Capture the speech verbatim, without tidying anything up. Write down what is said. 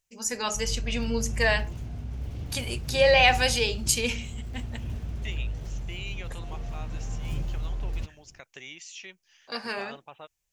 se você gosta desse tipo de música que, que eleva a gente. Sim, sim, eu tô numa fase assim que eu não tô ouvindo música triste. Uhum. Ano passado